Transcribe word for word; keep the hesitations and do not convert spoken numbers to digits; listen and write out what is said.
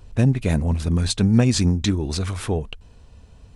Then began one of the most amazing duels ever fought.